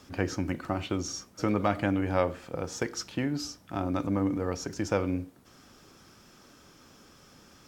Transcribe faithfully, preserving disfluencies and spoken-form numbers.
in case something crashes. So in the back end we have uh, six queues, and at the moment there are sixty-seven